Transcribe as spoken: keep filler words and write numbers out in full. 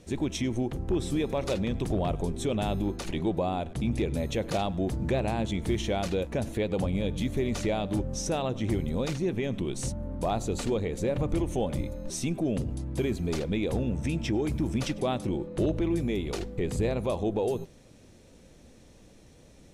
executivo possui apartamento com ar-condicionado, frigobar, internet a cabo, garagem fechada, café da manhã diferenciado, sala de reuniões e eventos. Faça sua reserva pelo fone cinco um, três seis seis um, dois oito dois quatro ou pelo e-mail reserva arroba